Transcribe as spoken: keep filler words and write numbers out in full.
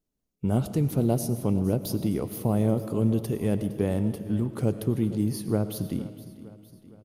Nach dem Verlassen von Rhapsody of Fire gründete er die Band Lucha Turilli's Rhapsody.